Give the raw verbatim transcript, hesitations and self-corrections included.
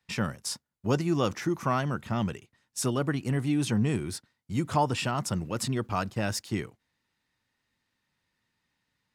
Insurance. Whether you love true crime or comedy, celebrity interviews or news, you call the shots on what's in your podcast queue.